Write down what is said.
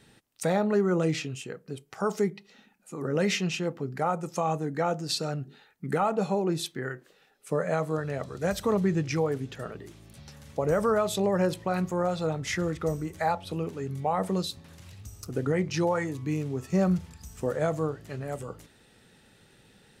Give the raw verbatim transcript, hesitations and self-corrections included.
family relationship, this perfect relationship with God the Father, God the Son, God the Holy Spirit forever and ever. That's going to be the joy of eternity. Whatever else the Lord has planned for us, and I'm sure it's going to be absolutely marvelous, the great joy is being with Him forever and ever.